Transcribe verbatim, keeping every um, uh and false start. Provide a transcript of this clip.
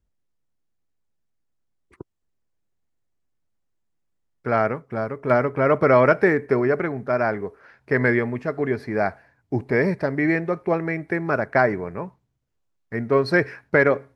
Claro, claro, claro, claro, pero ahora te, te voy a preguntar algo que me dio mucha curiosidad. Ustedes están viviendo actualmente en Maracaibo, ¿no? Entonces, pero